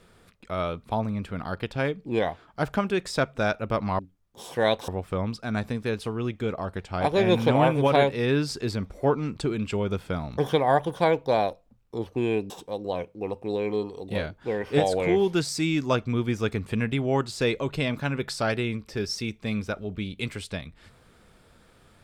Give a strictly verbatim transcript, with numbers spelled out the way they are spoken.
uh, falling into an archetype. Yeah. I've come to accept that about Marvel. Marvel films, and I think that it's a really good archetype. I think and it's knowing an archetype, what it is is important to enjoy the film. It's an archetype that is being uh, like manipulated. And, yeah, like, very it's cool to see like movies like Infinity War to say, okay, I'm kind of excited to see things that will be interesting.